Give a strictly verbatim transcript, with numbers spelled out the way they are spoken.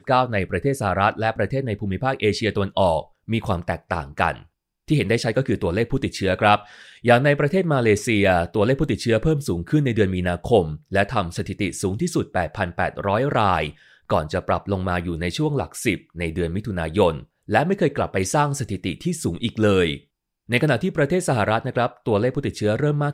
สิบเก้า ในประเทศสหรัฐและประเทศในภูมิภาคเอเชียตะวันออกมีความแตกต่างกันที่เห็นได้ชัดก็คือตัวเลขผู้ติดเชื้อครับอย่างในประเทศมาเลเซียตัวเลขผู้ติดเชื้อเพิ่มสูงขึ้นในเดือนมีนาคมและทำสถิติสูงที่สุด แปดพันแปดร้อย รายก่อนจะปรับลงมาอยู่ในช่วงหลักสิบในเดือนมิถุนายนและไม่เคยกลับไปสร้างสถิติที่สูงอีกเลยในขณะที่ประเทศสหรัฐนะครับตัวเลขผู้ติดเชื้อเริ่มมาก